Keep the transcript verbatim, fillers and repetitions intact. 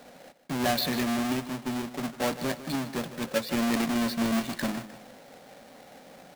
La ceremonia concluyó con otra interpretación del himno nacional mexicano.